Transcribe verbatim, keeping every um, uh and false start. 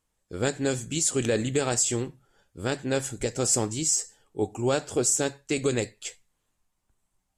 vingt-neuf BIS rue de la Libération, vingt-neuf, quatre cent dix au Cloître Saint-Thégonnec